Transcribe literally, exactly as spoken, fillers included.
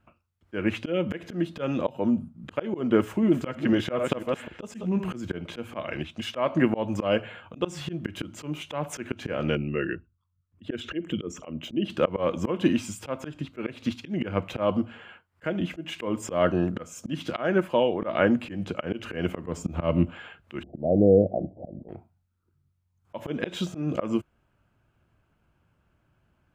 Der Richter weckte mich dann auch um drei Uhr in der Früh und sagte mir scherzhaft, dass ich nun Präsident der Vereinigten Staaten geworden sei und dass ich ihn bitte zum Staatssekretär ernennen möge. Ich erstrebte das Amt nicht, aber sollte ich es tatsächlich berechtigt innegehabt haben, kann ich mit Stolz sagen, dass nicht eine Frau oder ein Kind eine Träne vergossen haben durch meine Amtshandlung. Auch wenn Acheson also